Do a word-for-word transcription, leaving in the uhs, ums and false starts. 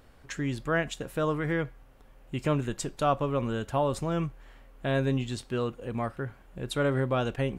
tree's branch that fell over here. You come to the tip top of it on the tallest limb, and then you just build a marker. It's right over here by the paint